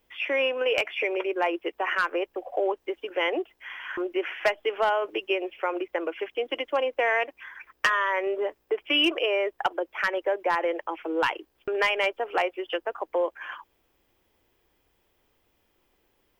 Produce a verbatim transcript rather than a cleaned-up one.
extremely, extremely delighted to have it, to host this event. The festival begins from December fifteenth to the twenty-third, and the theme is a botanical garden of light. Nine Nights of Light is just a couple